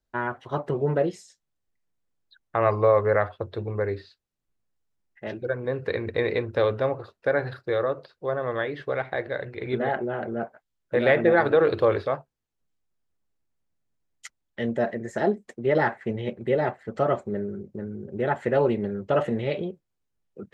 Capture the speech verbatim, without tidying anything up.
في خط هجوم باريس. سبحان الله، بيلعب في خط هجوم باريس. حلو. المشكلة إن أنت إن إن- أنت قدامك ثلاث اختيارات وأنا ما معيش ولا حاجة أج- أجيب من. لا لا لا لا اللعيب ده بيلعب في لا الدوري الإيطالي صح؟ انت انت سألت بيلعب في نهائي، بيلعب في طرف من من بيلعب في دوري من طرف النهائي.